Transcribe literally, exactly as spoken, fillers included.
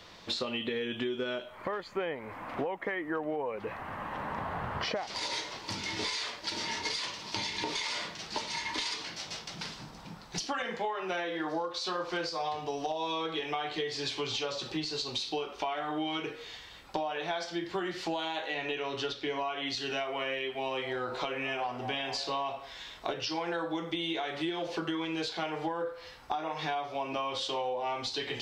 sunny day to do that. First thing, locate your wood. Check. It's pretty important that your work surface on the log, in my case this was just a piece of some split firewood, but it has to be pretty flat and it'll just be a lot easier that way while you're cutting it on the bandsaw. A joiner would be ideal for doing this kind of work. I don't have one though, so I'm sticking to